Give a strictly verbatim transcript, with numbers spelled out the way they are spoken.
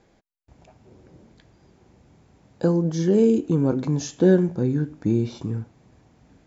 элджей и моргенштерн поют песню